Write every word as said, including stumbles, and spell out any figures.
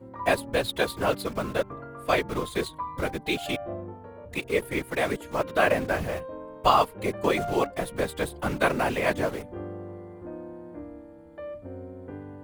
Asbestos ਨਾਲ ਸੰਬੰਧਿਤ fibrosis ਪ੍ਰਗਤੀਸ਼ੀਲ ਤੇ ਇਹ ਫੇਫੜਿਆਂ ਵਿੱਚ ਵੱਧਦਾ ਰਹਿੰਦਾ ਹੈ, ਭਾਵ ਕਿ ਕੋਈ ਹੋਰ ਐਸਬੈਸਟਸ ਅੰਦਰ ਨਾ ਲਿਆ ਜਾਵੇ।